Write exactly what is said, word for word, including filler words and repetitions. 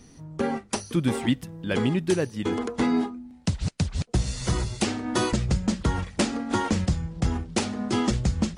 Tout de suite, la minute de la D I L.